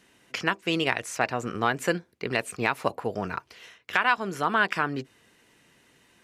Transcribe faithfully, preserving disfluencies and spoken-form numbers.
Knapp weniger als zweitausendneunzehn, dem letzten Jahr vor Corona. Gerade auch im Sommer kamen die